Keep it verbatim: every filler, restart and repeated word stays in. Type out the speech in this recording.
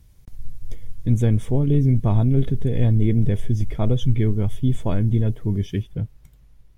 In seinen Vorlesungen behandelte er neben der physikalischen Geographie vor allem die Naturgeschichte.